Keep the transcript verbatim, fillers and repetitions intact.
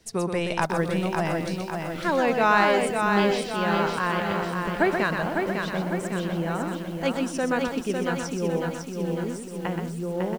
Will be Aboriginal land. Hello guys, Nish here. I am the co-founder of Shameless Media. Thank you so much for giving us your ears and your